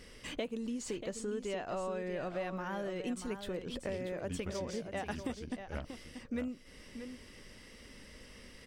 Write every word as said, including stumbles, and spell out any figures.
Jeg kan lige se dig sidde der og, og være meget og intellektuel og tænke over det. Ja. Ja. Men, men